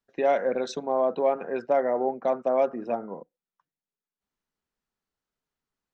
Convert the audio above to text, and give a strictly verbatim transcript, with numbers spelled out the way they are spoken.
Erresuma Batuan ez da Gabon kanta bat izango.